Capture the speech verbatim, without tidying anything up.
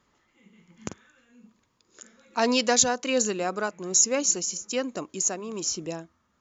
они даже отрезали обратную связь с ассистентом и самими себя